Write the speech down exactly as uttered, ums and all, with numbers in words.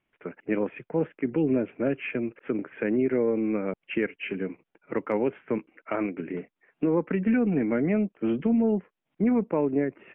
Михаил Сикорский был назначен, санкционирован Черчиллем, руководством Англии. Но в определенный момент вздумал не выполнять